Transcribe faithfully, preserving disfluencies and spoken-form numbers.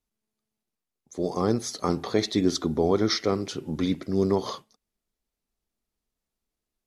Wo einst ein prächtiges Gebäude stand, blieb nur noch